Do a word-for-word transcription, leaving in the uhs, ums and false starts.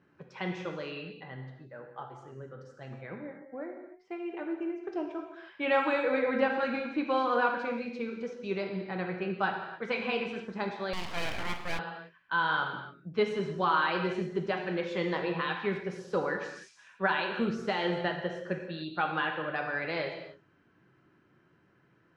potentially and, you know, obviously legal disclaimer here, we're we're saying everything is potential. You know, we're we're we're definitely giving people the opportunity to dispute it and, and everything, but we're saying, hey, this is potentially um, this is why, this is the definition that we have. Here's the source, right? Who says that this could be problematic or whatever it is.